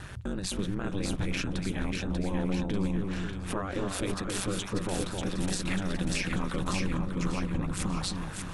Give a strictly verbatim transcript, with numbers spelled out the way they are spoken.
Ernest was madly impatient to be out in the world doing, for our ill-fated first revolt that had miscarried in the Chicago Commune was ripening fast.